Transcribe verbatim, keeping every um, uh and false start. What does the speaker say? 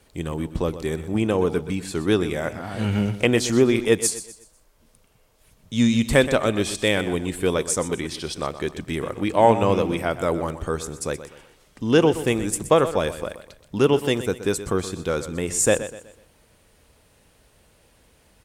You know, we plugged in. We know where the beefs are really at. Mm-hmm. And it's really, it's, you you tend to understand when you feel like somebody's just not good to be around. We all know that we have that one person. It's like little things, it's the butterfly effect. Little things that this person does may set